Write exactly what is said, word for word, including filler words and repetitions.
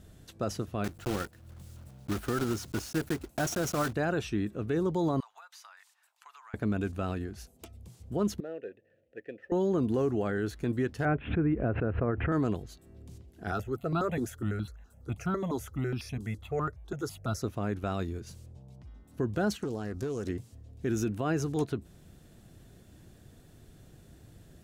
specified torque. Refer to the specific S S R datasheet available on the website for the recommended values. Once mounted, the control and load wires can be attached to the S S R terminals. As with the mounting screws, the terminal screws should be torqued to the specified values. For best reliability, it is advisable to